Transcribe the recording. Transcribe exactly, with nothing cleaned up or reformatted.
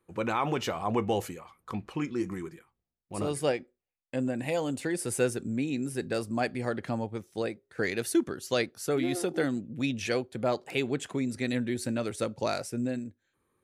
But I'm with y'all. I'm with both of y'all. Completely agree with you. So it's like, and then Hale and Teresa says it means it does might be hard to come up with like creative supers. Like, so yeah. you sit there and we joked about, hey, which queen's going to introduce another subclass? And then